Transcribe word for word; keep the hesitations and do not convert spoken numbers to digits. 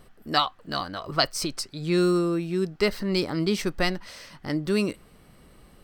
No, no, no, that's it. You you definitely unleash a pen and doing